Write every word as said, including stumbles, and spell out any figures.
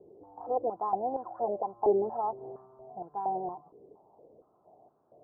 เพศของการไม่มีความจำเป็นนะคะของการ